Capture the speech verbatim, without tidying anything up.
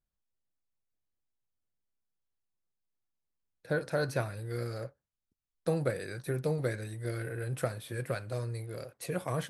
他他是讲一个东北的，就是东北的一个人转学转到那个，其实好像是